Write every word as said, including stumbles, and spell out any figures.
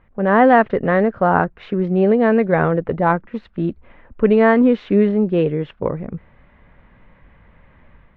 When I left at nine o'clock, she was kneeling on the ground at the doctor's feet, putting on his shoes and gaiters for him.